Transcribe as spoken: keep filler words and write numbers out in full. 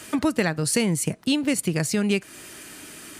campos de la docencia, investigación y